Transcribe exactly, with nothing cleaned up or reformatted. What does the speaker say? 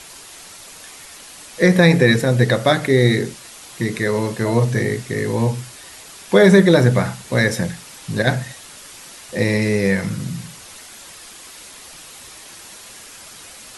Esta es interesante, capaz que, que, que vos, que vos te, que vos, puede ser que la sepas, puede ser, ¿ya? Eh,